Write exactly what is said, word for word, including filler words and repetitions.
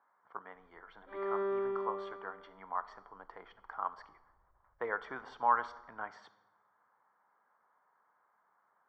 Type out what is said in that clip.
for many years and have become even closer during GenuMark's implementation of commsku. They are two of the smartest and nicest